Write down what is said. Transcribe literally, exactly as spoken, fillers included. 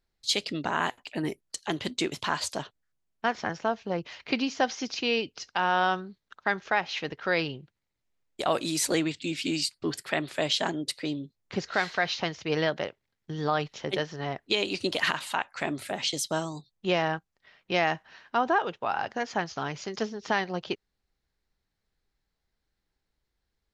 chicken back and it and do it with pasta. That sounds lovely. Could you substitute um, creme fraiche for the cream? Yeah, oh, easily. We've, we've used both creme fraiche and cream. Because creme fraiche tends to be a little bit lighter, and, doesn't it? Yeah, you can get half fat creme fraiche as well. Yeah, yeah. Oh, that would work. That sounds nice. It doesn't sound like it